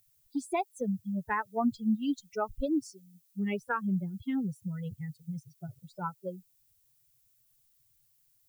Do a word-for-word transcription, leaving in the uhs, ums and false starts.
He said something about wanting you to drop in soon when I saw him downtown this morning, answered Missus Butler softly.